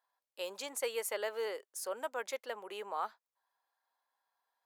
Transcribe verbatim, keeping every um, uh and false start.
Engine செய்ய செலவு சொன்ன பட்ஜெட்ல முடியுமா?